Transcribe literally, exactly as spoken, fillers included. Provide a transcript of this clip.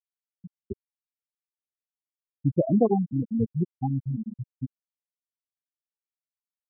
Die Veränderung in der Energiebranche